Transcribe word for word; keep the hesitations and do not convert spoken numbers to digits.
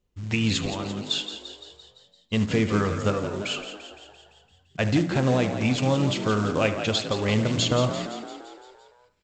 these ones in favor of those. I do kind of like these ones for like just the random stuff.